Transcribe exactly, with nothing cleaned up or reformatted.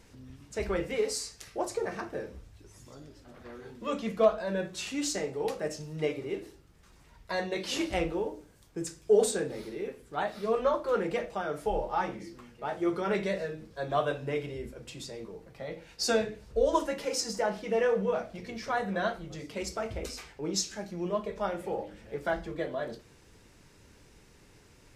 Take away this, what's going to happen? Look, you've got an obtuse angle that's negative, and an acute angle that's also negative, right? You're not going to get pi on four, are you? Right? You're going to get an, another negative obtuse angle, okay? So all of the cases down here, they don't work. You can try them out. You do case by case. And when you subtract, you will not get pi on four. In fact, you'll get minus.